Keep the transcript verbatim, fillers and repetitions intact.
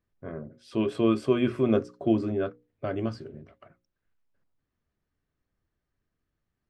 うん。そう、そう、そういうふうな構図にな、なりますよね。だから。